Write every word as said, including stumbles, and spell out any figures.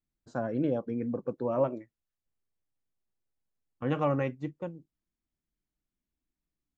Rasa ini ya, pengen berpetualang ya. Soalnya kalau naik jeep kan